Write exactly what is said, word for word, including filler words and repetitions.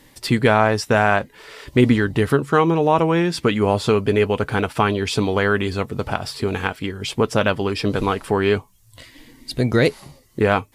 two guys that maybe you're different from in a lot of ways, but you also have been able to kind of find your similarities over the past two and a half years. What's that evolution been like for you? It's been great. Yeah.